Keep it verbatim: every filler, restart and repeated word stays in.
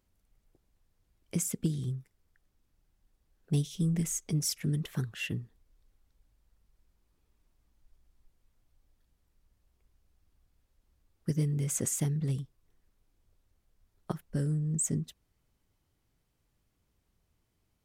is the being making this instrument function. Within this assembly of bones and